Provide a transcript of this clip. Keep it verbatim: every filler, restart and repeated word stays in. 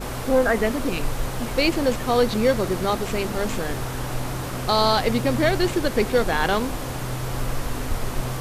For an identity. The face in his college yearbook is not the same person. Uh, if you compare this to the picture of Adam,